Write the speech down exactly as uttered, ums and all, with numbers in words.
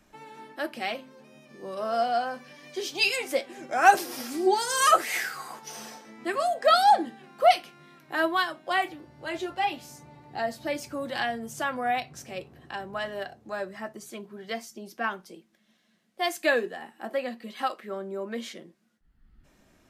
Okay. Whoa. Just use it. Whoa. They're all gone. Quick. Uh, where, where, where's your base? Uh, it's a place called um, the Samurai Escape, um, where, the, where we have this thing called the Destiny's Bounty. Let's go there. I think I could help you on your mission.